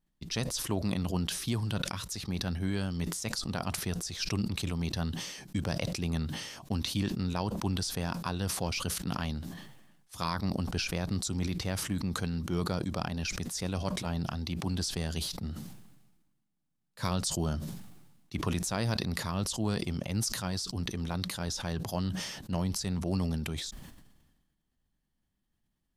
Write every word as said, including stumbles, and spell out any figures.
Die Jets flogen in rund vierhundertachtzig Metern Höhe mit sechshundertvierzig Stundenkilometern über Ettlingen und hielten laut Bundeswehr alle Vorschriften ein. Fragen und Beschwerden zu Militärflügen können Bürger über eine spezielle Hotline an die Bundeswehr richten. Karlsruhe. Die Polizei hat in Karlsruhe im Enzkreis und im Landkreis Heilbronn neunzehn Wohnungen durchsucht.